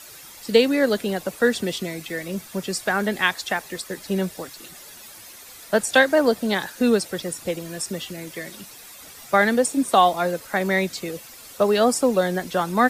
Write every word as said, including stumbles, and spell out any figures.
Today we are looking at the first missionary journey, which is found in Acts chapters thirteen and fourteen. Let's start by looking at who is participating in this missionary journey. Barnabas and Saul are the primary two, but we also learn that John Mark